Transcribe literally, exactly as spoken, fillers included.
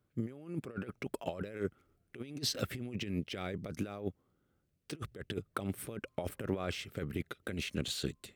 میون پروڈکٹُک order Twinings infusion چاے بدلاو تٕرہ پیٹہِ comfort after wash fabric conditioner سۭتۍ۔